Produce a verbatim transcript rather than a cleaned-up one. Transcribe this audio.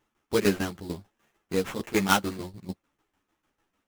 por exemplo, for queimado no, no